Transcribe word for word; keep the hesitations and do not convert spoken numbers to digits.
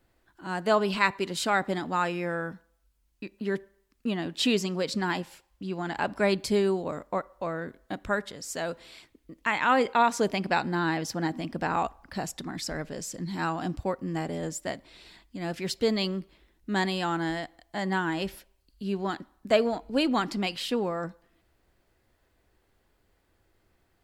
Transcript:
uh, they'll be happy to sharpen it while you're, you're, you know, choosing which knife you want to upgrade to or, or, or purchase. So I also think about knives when I think about customer service and how important that is. That, you know, if you're spending money on a, a knife, you want, they want, we want to make sure